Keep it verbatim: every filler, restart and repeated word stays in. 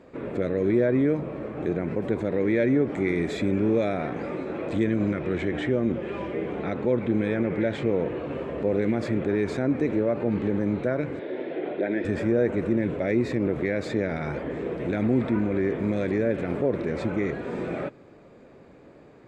Ferroviario, el transporte ferroviario que sin duda tiene una proyección a corto y mediano plazo por demás interesante, que va a complementar la necesidad que tiene el país en lo que hace a la multimodalidad de transporte. Así que